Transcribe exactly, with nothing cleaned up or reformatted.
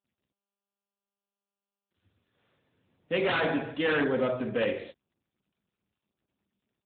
Hey guys, it's Gary with Upton Base.